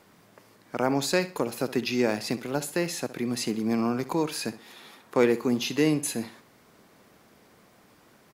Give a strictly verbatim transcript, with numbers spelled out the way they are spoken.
Ramo secco, la strategia è sempre la stessa, prima si eliminano le corse, poi le coincidenze,